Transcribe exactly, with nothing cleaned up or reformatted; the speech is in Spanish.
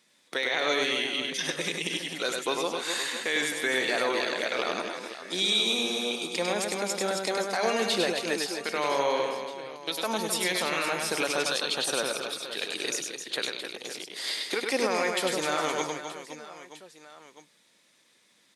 pegado y, y plastoso, este, ya lo voy a pegar a la mano. Y, y qué más, qué más, qué más, qué más. Ah, bueno, chilaquiles, pero pues estamos sencillo eso, no nada más hacer la salsa, echarse las chilaquiles y echarle chilaquiles. Creo que no he hecho así nada,